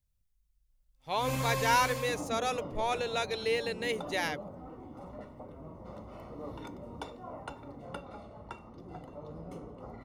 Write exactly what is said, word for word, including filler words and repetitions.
हम बाजारमे सड़ल फल लग लेल नहि जायब।